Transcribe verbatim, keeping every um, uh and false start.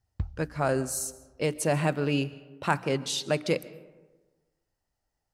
because it's a heavily packaged, like